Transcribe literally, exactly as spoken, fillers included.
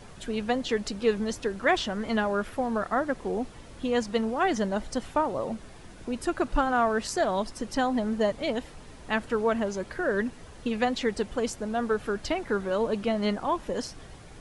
which we ventured to give Mister Gresham in our former article, he has been wise enough to follow. We took upon ourselves to tell him that if, after what has occurred, he ventured to place the member for Tankerville again in office,